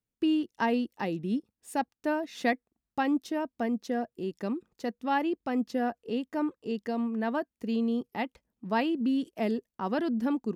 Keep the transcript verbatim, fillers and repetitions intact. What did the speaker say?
यू.पी.आई.ऐडी सप्त षट् पञ्च पञ्च एकं चत्वारि पञ्च एकं एकं नव त्रीणि अट् वै बि एल् अवरुद्धं कुरु।